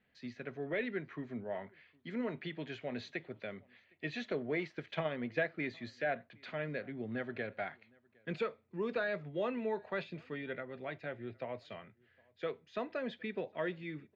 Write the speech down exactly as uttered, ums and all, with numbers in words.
that have already been proven wrong, even when people just want to stick with them, it's just a waste of time, exactly as you said, the time that we will never get back. And so, Ruth, I have one more question for you that I would like to have your thoughts on. So sometimes people argue